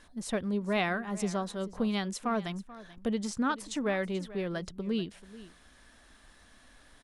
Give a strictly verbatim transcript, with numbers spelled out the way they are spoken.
is certainly rare, as is also Queen Anne's farthing, but it is not such a rarity as we are led to believe.